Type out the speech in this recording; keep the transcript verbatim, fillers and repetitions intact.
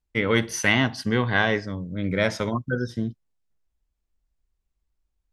E oitocentos, mil reais o o ingresso, alguma coisa assim.